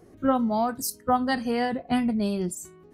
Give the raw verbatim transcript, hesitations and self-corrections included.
promote stronger hair and nails.